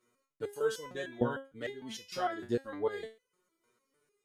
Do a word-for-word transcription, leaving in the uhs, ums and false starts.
the first one didn't work. Maybe we should try it a different way.